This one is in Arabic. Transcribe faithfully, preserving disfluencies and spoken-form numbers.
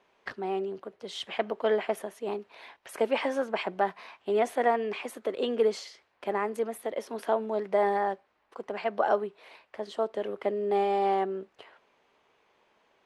رخمة يعني ما كنتش باحب كل الحصص يعني، بس كان في حصص باحبها، يعني مثلًا حصة الEnglish كان عندي مستر اسمه صامويل ده كنت باحبه أوي، كان شاطر وكان آمم